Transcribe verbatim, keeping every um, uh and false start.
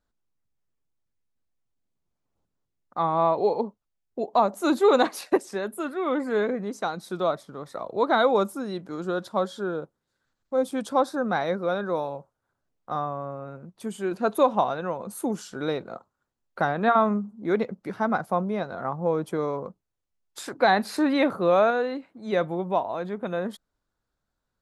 啊，我我哦，自助那确实，自助是你想吃多少吃多少。我感觉我自己，比如说超市，会去超市买一盒那种，嗯，就是他做好的那种速食类的，感觉那样有点比还蛮方便的。然后就吃，感觉吃一盒也不饱，就可能。